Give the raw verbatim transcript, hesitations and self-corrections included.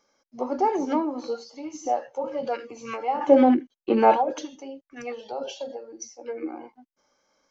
Богдан знову зустрівся поглядом із Морятином і нарочитий, ніж довше дивився на нього.